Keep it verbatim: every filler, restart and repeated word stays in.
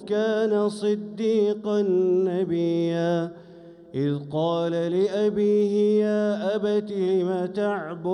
كان صديقا نبيا إذ قال لأبيه يا أبت لم تعبد